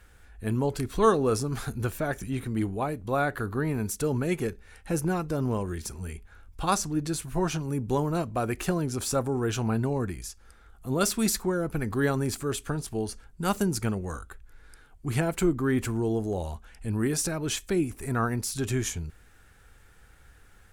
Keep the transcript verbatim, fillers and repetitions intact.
In multipluralism, the fact that you can be white, black, or green and still make it has not done well recently, possibly disproportionately blown up by the killings of several racial minorities. Unless we square up and agree on these first principles, nothing's going to work. We have to agree to rule of law and reestablish faith in our institution.